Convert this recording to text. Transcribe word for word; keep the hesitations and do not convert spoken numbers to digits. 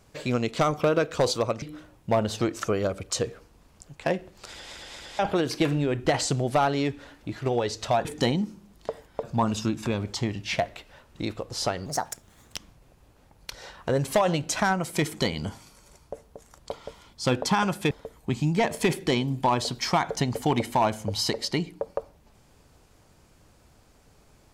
Checking on your calculator, cos of one hundred minus root three over two. Okay. Calculator is giving you a decimal value. You can always type fifteen minus root three over two to check that you've got the same result. And then finding tan of fifteen. So tan of fifteen, we can get fifteen by subtracting forty-five from sixty.